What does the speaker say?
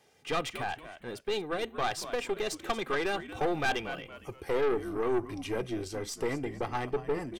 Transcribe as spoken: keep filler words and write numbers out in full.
Judge Cat, and it's being read by special guest comic reader Paul Mattingly. A pair of robed judges are standing behind a bench.